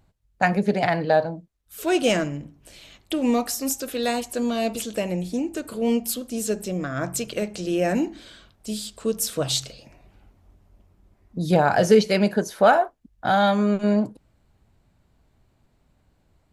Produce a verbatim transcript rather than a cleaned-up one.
Danke für die Einladung. Voll gern. Du magst uns da vielleicht einmal ein bisschen deinen Hintergrund zu dieser Thematik erklären, dich kurz vorstellen. Ja, also ich stelle mich kurz vor. Ähm,